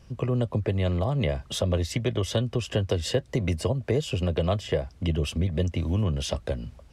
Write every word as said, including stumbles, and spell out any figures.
Ang coluna companhia Lania sa marisibe doscientos treinta y siete bilhões pesos na ganansya di dos mil veintiuno na sakan.